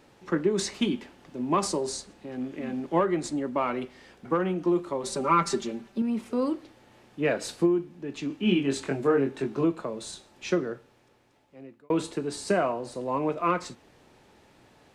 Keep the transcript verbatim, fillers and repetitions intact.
produce heat, the muscles and, and organs in your body burning glucose and oxygen. You mean food? Yes, food that you eat is converted to glucose, sugar, and it goes to the cells along with oxygen.